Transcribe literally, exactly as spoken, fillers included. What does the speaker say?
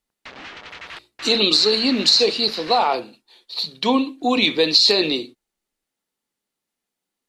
Ilemẓiyen msakit ḍaɛen, teddun ur iban sani.